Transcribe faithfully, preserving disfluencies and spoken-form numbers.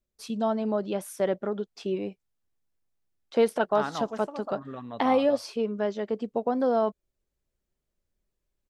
sinonimo di essere produttivi. Cioè, sta cosa Ah, ci no, ha questa fatto... cosa co- non l'ho Eh, io notata. sì, invece, che tipo quando